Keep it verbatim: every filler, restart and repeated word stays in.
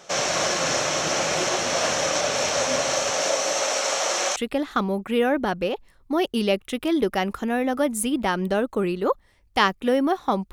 electrical সামগ্ৰীৰৰ বাবে মই electrical দোকানখনৰ লগত যি দাম দৰ কৰিলো তাক লৈ মই সম্পূৰ্ণ